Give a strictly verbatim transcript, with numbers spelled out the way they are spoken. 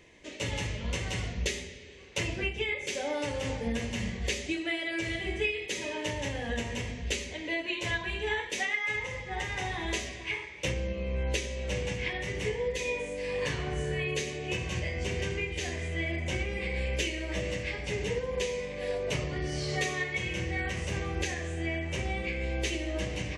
Think we can solve them. You made a really deep cut, and baby now we got that. How to do this? I was thinking that you could be trusted. Did you have to do it? What was shining now so rusted? Did you?